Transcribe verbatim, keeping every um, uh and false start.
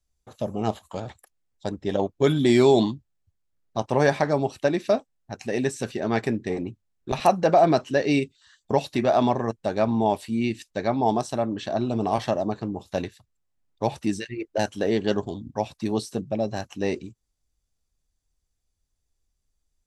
اكتر منها في القاهره. فانت لو كل يوم هتروحي حاجه مختلفه هتلاقي لسه في اماكن تاني، لحد بقى ما تلاقي رحتي بقى مره التجمع، في في التجمع مثلا مش اقل من عشر اماكن مختلفه. رحتي زايد هتلاقي غيرهم، رحتي وسط البلد هتلاقي.